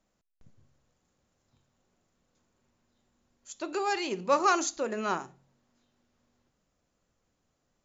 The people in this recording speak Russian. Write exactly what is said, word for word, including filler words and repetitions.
что говорит баган что ли на